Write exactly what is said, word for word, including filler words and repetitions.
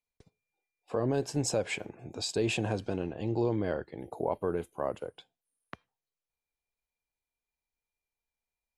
From its inception, the station has been an Anglo-American cooperative project.